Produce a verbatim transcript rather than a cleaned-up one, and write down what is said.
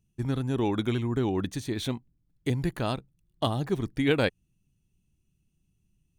ചെളി നിറഞ്ഞ റോഡുകളിലൂടെ ഓടിച്ച ശേഷം എന്റെ കാർ ആകെ വൃത്തികേടായി.